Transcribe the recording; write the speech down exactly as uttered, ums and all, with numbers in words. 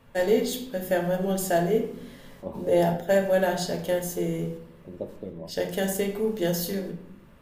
salé, je préfère vraiment le salé. Okay. Mais après, voilà, chacun ses, chacun ses goûts, bien sûr.